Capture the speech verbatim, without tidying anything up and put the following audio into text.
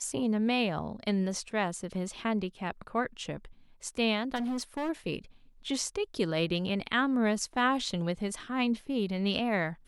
seen a male, in the stress of his handicapped courtship, stand on his forefeet, gesticulating in amorous fashion with his hind feet in the air.